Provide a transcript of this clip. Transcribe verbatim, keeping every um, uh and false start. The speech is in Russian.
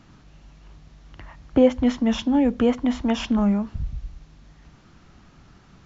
песню смешную песню смешную